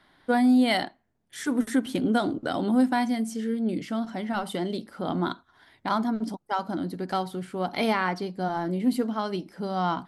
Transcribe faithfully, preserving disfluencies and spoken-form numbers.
专业是不是平等的？我们会发现，其实女生很少选理科嘛，然后她们从小可能就被告诉说，哎呀，这个女生学不好理科，